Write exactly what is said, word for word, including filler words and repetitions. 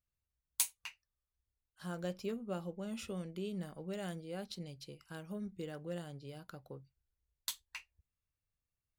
Ahagati y'obubaaho bw'enshondiina obw'erangi ya kinekye hariho omupiira gw'erangi ya kakobe.